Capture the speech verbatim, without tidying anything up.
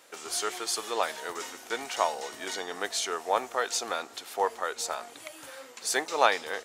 of the surface of the liner with a thin trowel using a mixture of one part cement to four parts sand. Sink the liner